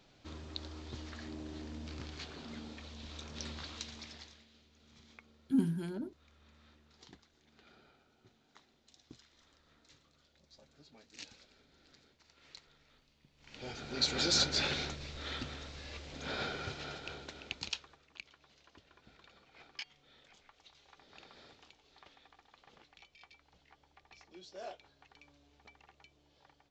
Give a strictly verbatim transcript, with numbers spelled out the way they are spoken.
Mhm. Looks like this might be path of least resistance. Let's lose that.